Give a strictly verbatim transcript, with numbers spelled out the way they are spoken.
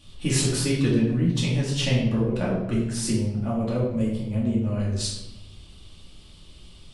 He succeeded in reaching his chamber without being seen and without making any noise.